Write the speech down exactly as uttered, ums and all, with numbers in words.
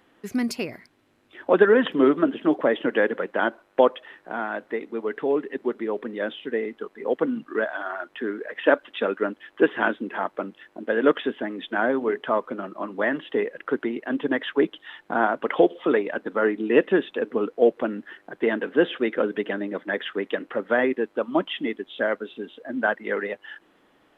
movement here? Well, there is movement. There's no question or doubt about that. But uh, they, we were told it would be open yesterday. It would be open uh, to accept the children. This hasn't happened. And by the looks of things now, we're talking on, on Wednesday. It could be into next week. Uh, but hopefully, at the very latest, it will open at the end of this week or the beginning of next week and provided the much-needed services in that area.